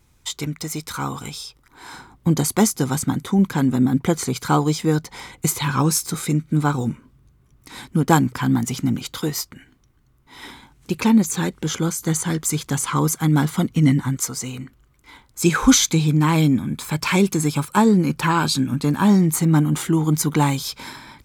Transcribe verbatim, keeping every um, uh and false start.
stimmte sie traurig. Und das Beste, was man tun kann, wenn man plötzlich traurig wird, ist herauszufinden, warum. Nur dann kann man sich nämlich trösten. Die kleine Zeit beschloss deshalb, sich das Haus einmal von innen anzusehen. Sie huschte hinein und verteilte sich auf allen Etagen und in allen Zimmern und Fluren zugleich.